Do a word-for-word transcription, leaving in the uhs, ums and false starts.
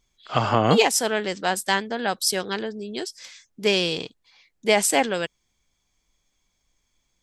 Y Ajá. ya solo les vas dando la opción a los niños de, de hacerlo, ¿verdad?